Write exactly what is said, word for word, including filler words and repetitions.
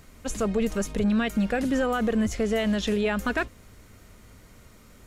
Будет воспринимать не как безалаберность хозяина жилья, а как